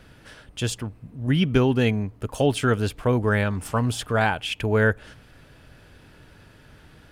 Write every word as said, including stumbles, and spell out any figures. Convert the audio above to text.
just rebuilding the culture of this program from scratch to where